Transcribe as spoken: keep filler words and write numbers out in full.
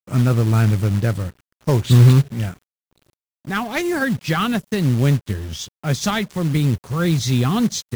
Another Line of Endeavor host. Mm-hmm. Yeah. Now, I heard Jonathan Winters, aside from being crazy on stage,